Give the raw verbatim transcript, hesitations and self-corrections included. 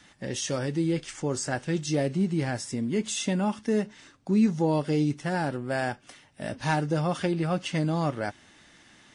شاهد یک فرصت‌های جدیدی هستیم، یک شناخت گویی واقعی‌تر و پرده ها خیلی ها کنار رفت.